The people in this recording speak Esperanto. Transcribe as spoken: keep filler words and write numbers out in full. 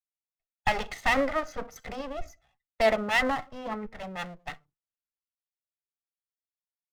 Aleksandro subskribis per mano iom tremanta.